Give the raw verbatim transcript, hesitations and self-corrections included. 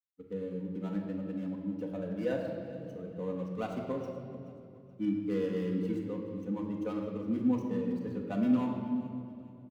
porque últimamente no teníamos muchas alegrías, sobre todo en los clásicos, y que, insisto, nos hemos dicho a nosotros mismos que este es el camino